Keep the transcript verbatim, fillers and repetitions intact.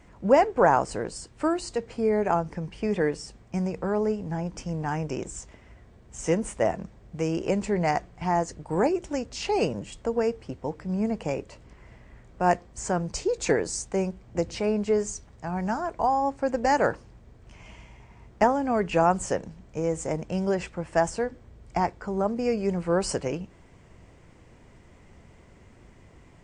Web browsers first appeared on computers in the early nineteen nineties. Since then, the Internet has greatly changed the way people communicate. But some teachers think the changes are not all for the better. Eleanor Johnson is an English professor at Columbia University